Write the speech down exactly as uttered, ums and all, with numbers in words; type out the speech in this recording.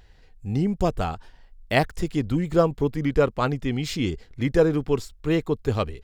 নিম পাতা এক থেকে দুই গ্রাম প্রতি লিটার পানিতে মিশিয়ে লিটারের উপর স্প্রে করতে হবে